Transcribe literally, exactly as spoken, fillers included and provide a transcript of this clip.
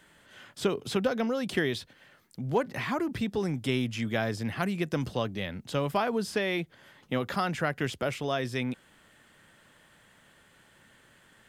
So, so Doug, I'm really curious. What? How do people engage you guys, and how do you get them plugged in? So if I was, say, you know, a contractor specializing